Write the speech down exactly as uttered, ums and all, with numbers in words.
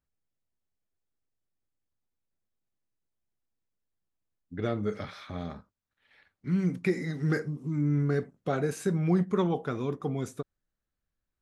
Grande, ajá. Mm, que me, me parece muy provocador como esta